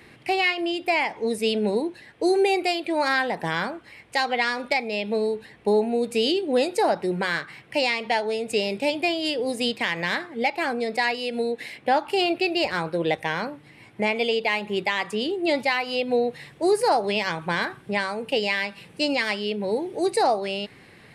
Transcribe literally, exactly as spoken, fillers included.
ခရိုင်မီတက်ဦးစီးမှုဦးမင်းသိန်းထွန်းအား၎င်းကြောက်ပတောင်တက်နေမှုဘိုးမူကြီးဝင်းကျော်သူမှခရိုင်ပတ်ဝန်းကျင်ထိန်းသိမ်းရေးဦးစီးဌာနလက်ထောက်ညွှန်ကြားရေးမှူးဒေါက်ခင်တင့်တင့်အောင်တို့၎င်းမန္တလေးတိုင်းဒေသကြီးညွှန်ကြားရေးမှူးဦးစောဝင်းအောင်မှညောင်ခရိုင်ပညာရေးမှူးဦးကျော်ဝင်း